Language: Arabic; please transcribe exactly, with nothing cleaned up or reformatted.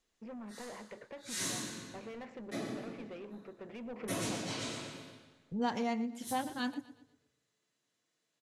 لازم هت- هتكتشفي ده، هتلاقي نفسك بتتصرفي زيهم في التدريب وفي المسابقة. لا يعني انت فعلا عندك